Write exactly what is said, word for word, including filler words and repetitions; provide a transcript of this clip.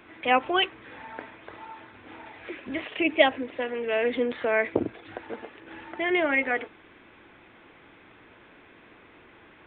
Airport. This two thousand seven version, so anyway, I got